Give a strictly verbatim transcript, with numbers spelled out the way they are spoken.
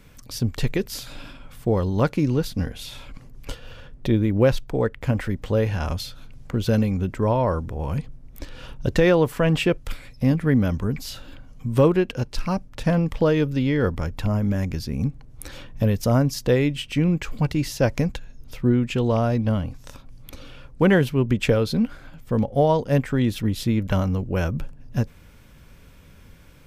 some tickets for lucky listeners to the Westport Country Playhouse, presenting The Drawer Boy, a tale of friendship and remembrance, voted a top ten play of the year by Time magazine, and it's on stage June twenty-second through July ninth. Winners will be chosen from all entries received on the web at